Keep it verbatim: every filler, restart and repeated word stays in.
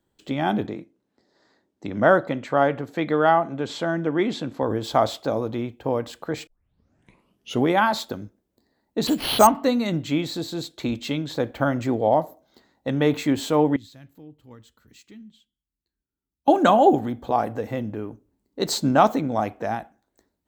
Christianity. The American tried to figure out and discern the reason for his hostility towards Christians. So we asked him, is it something in Jesus' teachings that turns you off and makes you so resentful towards Christians? Oh no, replied the Hindu. It's nothing like that.